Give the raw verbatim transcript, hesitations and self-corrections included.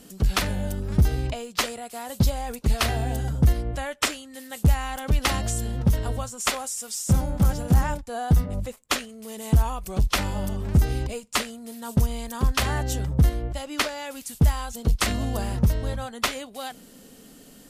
Curl. Age eight, I got a Jerry curl. Thirteen, and I got a relaxer. I was a source of so much laughter. At fifteen, when it all broke off. Eighteen, and I went on natural. February two thousand two, I went on and did what